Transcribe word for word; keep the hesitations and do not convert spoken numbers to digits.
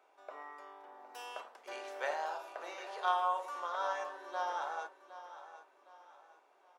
Ich werf mich auf mein Lager.